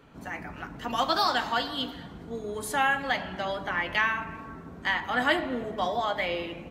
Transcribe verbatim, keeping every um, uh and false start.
就係咁啦。同埋我覺得我哋可以互相令到大家誒、呃，我哋可以互補我哋